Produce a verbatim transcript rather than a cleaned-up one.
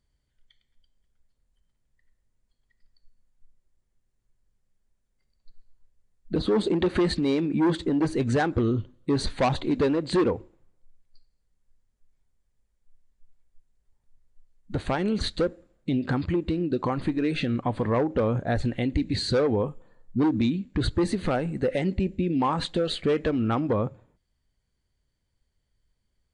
The source interface name used in this example is Fast Ethernet zero. The final step in completing the configuration of a router as an N T P server will be to specify the N T P master stratum number